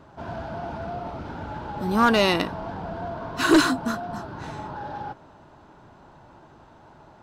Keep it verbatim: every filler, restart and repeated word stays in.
何あれ